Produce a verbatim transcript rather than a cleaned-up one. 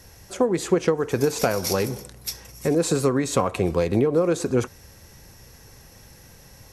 That's where we switch over to this style blade, and this is the Resaw King blade. And you'll notice that there's